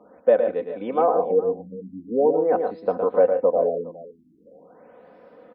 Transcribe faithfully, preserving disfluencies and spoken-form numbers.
esperti del clima, ovvero Assistant Professor